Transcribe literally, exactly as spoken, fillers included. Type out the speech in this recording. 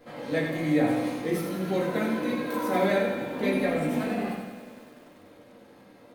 la actividad. Es importante saber que hay que avanzar